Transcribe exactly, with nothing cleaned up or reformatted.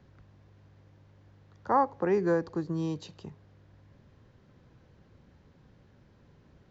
как прыгают кузнечики